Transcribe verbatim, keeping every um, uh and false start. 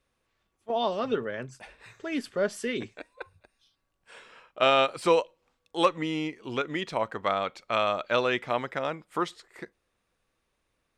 For all other rants, please press C. uh, so let me let me talk about uh, L A Comic Con first.